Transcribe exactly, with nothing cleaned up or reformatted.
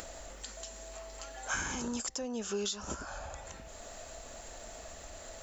никто не выжил.